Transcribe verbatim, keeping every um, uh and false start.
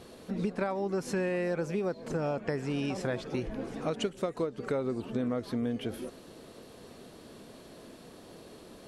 Би трябвало да се развиват а, тези срещи. Аз чух това, което каза господин Максим Минчев.